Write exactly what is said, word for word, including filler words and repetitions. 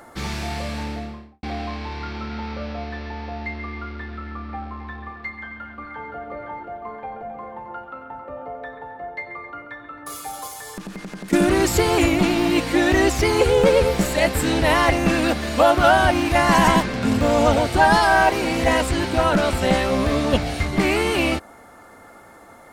苦しい苦しい切なる想いがもう取り出すこの線